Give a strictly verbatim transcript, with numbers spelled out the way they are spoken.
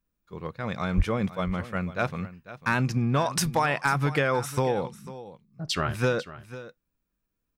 Caldwell County. I am joined by my friend Devon, and not by Abigail Thorne. That's right. The, that's right. The,